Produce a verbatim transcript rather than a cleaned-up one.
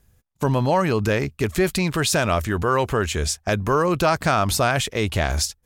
For Memorial Day, get fifteen percent off your Burrow purchase at burrow.com slash ACAST